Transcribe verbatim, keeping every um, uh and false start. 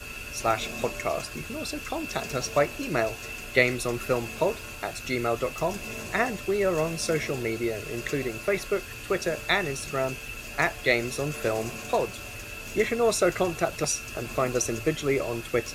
slash podcast. You can also contact us by email, gamesonfilmpod at gmail dot com, and we are on social media, including Facebook, Twitter, and Instagram at gamesonfilmpod. You can also contact us and find us individually on Twitter